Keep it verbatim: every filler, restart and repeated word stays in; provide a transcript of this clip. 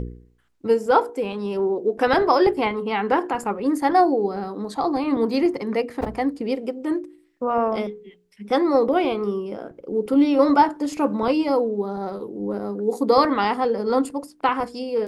بالظبط يعني، و- وكمان بقولك يعني هي عندها بتاع سبعين سنة و- وما شاء الله يعني مديرة إنتاج في مكان كبير جدا. واو. آه، فكان موضوع يعني، آه، وطول اليوم بقى بتشرب مية و... و... وخضار معاها، اللانش بوكس بتاعها فيه